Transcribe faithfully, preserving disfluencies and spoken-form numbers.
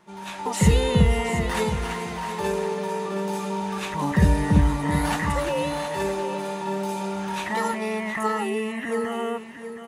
誰かいる